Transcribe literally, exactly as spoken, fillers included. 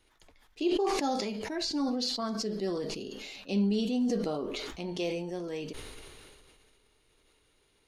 People felt a personal responsibility in meeting the boat and getting the lady.